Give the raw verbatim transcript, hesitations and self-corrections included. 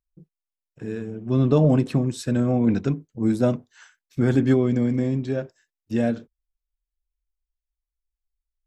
Ee, bunu da on iki on üç sene oynadım. O yüzden böyle bir oyun oynayınca diğer